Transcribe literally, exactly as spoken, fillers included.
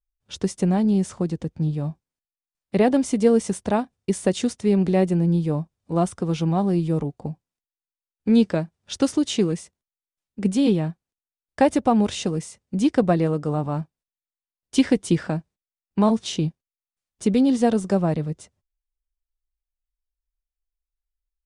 что стена не исходит от нее. Рядом сидела сестра и с сочувствием, глядя на нее, ласково сжимала ее руку. «Ника, что случилось? Где я?» Катя поморщилась, дико болела голова. «Тихо, тихо. Молчи. Тебе нельзя разговаривать.